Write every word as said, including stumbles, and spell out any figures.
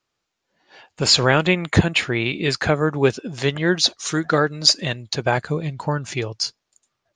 The surrounding country is covered with vineyards, fruit gardens, and tobacco and corn fields.